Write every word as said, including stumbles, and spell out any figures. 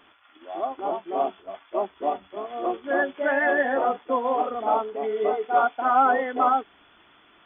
Los venceros turban y caemos.